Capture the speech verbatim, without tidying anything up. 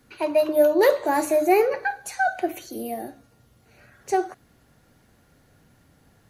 And then your lip gloss is in on top of here. So